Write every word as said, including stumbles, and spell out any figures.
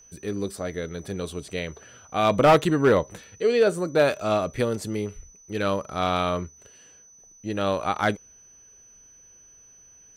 it looks like a Nintendo Switch game. Uh, but I'll keep it real. It really doesn't look that uh, appealing to me. You know, um, you know, I, I